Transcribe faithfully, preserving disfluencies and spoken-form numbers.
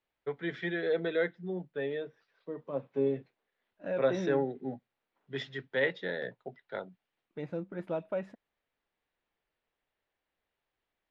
Eu prefiro, é melhor que não tenha, se for para ter, é, para ser um, um bicho de pet é complicado. Pensando por esse lado faz